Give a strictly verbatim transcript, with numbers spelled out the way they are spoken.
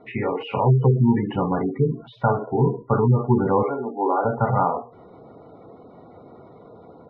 Si el sol tot l'horitzó marítim està ocult per una poderosa nuvolada terral.